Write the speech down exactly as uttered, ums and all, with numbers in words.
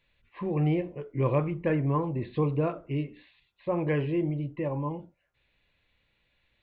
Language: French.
fournir le ravitaillement des soldats et s'engager militairement.